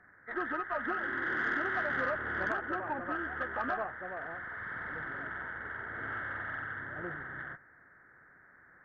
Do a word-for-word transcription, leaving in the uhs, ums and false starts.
Je je le parle, je je le parle d'Europe. Ça va, ça va, compris, ça va, ça va, ça va, hein. Allez-y. Allez-y.